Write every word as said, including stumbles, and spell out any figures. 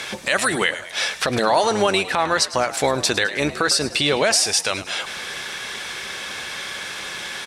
everywhere. From their all-in-one e-commerce platform to their in-person P O S system,